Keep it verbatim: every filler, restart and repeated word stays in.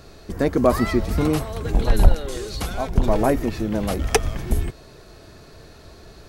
You think about some shit, you feel me? Like, my life and shit, man, like,